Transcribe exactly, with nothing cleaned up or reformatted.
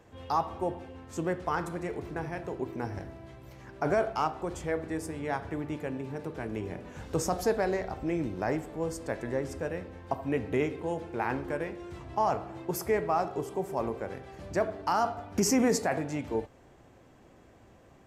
आपको सुबह पाँच बजे उठना है तो उठना है। अगर आपको छः बजे से ये एक्टिविटी करनी है तो करनी है। तो सबसे पहले अपनी लाइफ को स्ट्रेटजाइज करें, अपने डे को प्लान करें और उसके बाद उसको फॉलो करें। जब आप किसी भी स्ट्रैटेजी को